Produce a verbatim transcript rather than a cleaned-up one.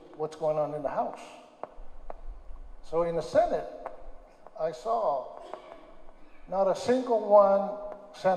what's going on in the House. So in the Senate, I saw not a single one